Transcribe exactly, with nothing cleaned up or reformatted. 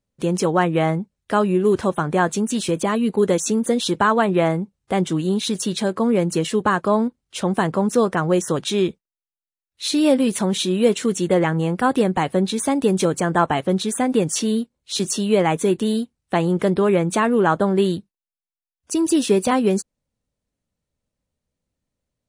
点九万人，高于路透访调经济学家预估的新增十八万人，但主因是汽车工人结束罢工，重返工作岗位所致。失业率从十月触及的两年高点 百分之三点九 降到 百分之三点七， 是七月来最低，反映更多人加入劳动力。经济学家原